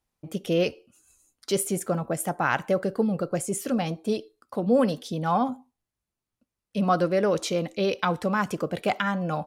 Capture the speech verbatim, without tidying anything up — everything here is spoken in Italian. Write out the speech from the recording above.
Ti che gestiscono questa parte o che comunque questi strumenti comunichino in modo veloce e automatico, perché hanno